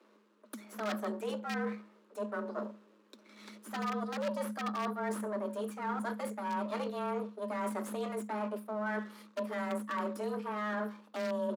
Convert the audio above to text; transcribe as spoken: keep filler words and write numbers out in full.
So it's a deeper, deeper blue. So let me just go over some of the details of this bag. And again, you guys have seen this bag before because I do have a